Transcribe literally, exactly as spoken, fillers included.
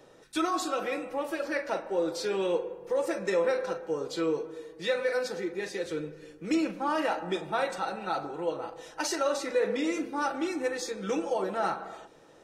Chu lo sunavin prophet rek khat pol chu prophet deu rek khat pol chu yang vek an sa thi tia sia chun mi hmaya mit hmai tha an nga du ronga asilo sile mi hma mi hene sin lung oina